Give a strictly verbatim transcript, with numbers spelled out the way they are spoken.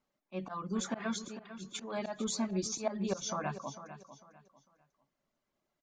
Eta orduz geroztik itsu geratu zen bizialdi osorako.